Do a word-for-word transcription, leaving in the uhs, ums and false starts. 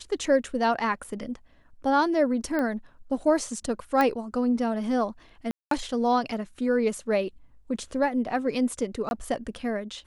the church without accident, but on their return, the horses took fright while going down a hill, and rushed along at a furious rate, which threatened every instant to upset the carriage.